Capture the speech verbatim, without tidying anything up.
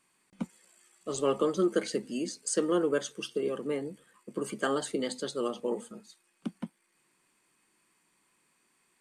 Els balcons del tercer pis semblen oberts posteriorment aprofitant les finestres de les golfes.